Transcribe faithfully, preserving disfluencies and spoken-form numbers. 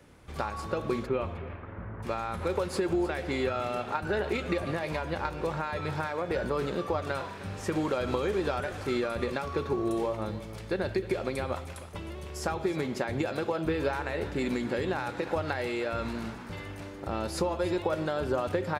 tải stock bình thường. Và cái con Cebu này thì uh, ăn rất là ít điện nha anh em nhé, ăn có hai mươi hai oát điện thôi. Những cái con uh, Cebu đời mới bây giờ đấy thì uh, điện năng tiêu thụ uh, rất là tiết kiệm anh em ạ. Sau khi mình trải nghiệm với con Vega này đấy, thì mình thấy là cái con này uh, uh, so với cái con uh, giê tê ích hai